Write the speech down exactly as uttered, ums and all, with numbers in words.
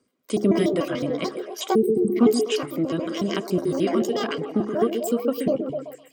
Die Gemeinde Rheineck stellt den Kunstschaffenden ein Atelier und Beamten dort zur Verfügung.